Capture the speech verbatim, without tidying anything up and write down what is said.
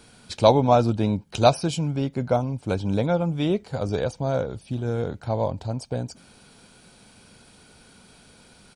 Ich glaube mal so den klassischen Weg gegangen, vielleicht einen längeren Weg. Also erstmal viele Cover- und Tanzbands.